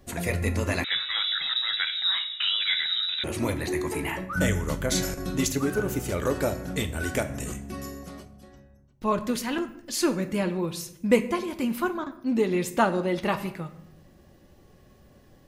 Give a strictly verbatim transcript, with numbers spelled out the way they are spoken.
Ofrecerte toda la... los muebles de cocina. Eurocasa, distribuidor oficial Roca en Alicante. Por tu salud, súbete al bus. Bectalia te informa del estado del tráfico.